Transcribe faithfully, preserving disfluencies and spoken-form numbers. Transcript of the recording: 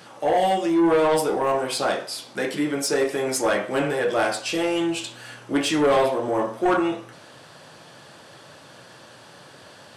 all the U R Ls that were on their sites. They could even say things like when they had last changed, which U R Ls were more important.